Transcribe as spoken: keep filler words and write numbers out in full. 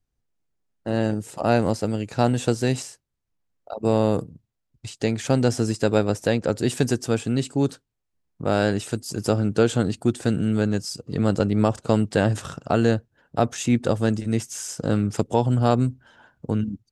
ähm, vor allem aus amerikanischer Sicht. Aber ich denke schon, dass er sich dabei was denkt. Also ich finde es jetzt zum Beispiel nicht gut, weil ich würde es jetzt auch in Deutschland nicht gut finden, wenn jetzt jemand an die Macht kommt, der einfach alle abschiebt, auch wenn die nichts ähm, verbrochen haben. Und